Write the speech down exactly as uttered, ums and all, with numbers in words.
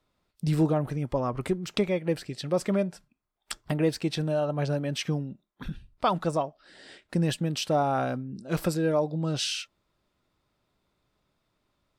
divulgar um bocadinho a palavra. O que, o que é que é a Graves Kitchen? Basicamente, a Graves Kitchen é nada mais nada menos que um, pá, um casal que neste momento está a fazer algumas